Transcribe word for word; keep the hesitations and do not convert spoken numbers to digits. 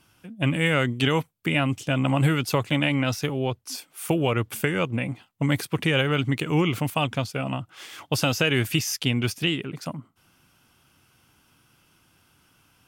en ögrupp egentligen, när man huvudsakligen ägnar sig åt fåruppfödning. De exporterar ju väldigt mycket ull från Falklandsöarna. Och sen så är det ju fiskeindustri liksom.